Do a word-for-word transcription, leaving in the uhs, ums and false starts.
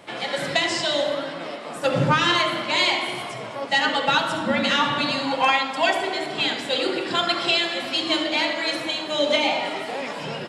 And the special surprise guest that I'm about to bring out for you are endorsing this camp, so you can come to camp and see him every single day.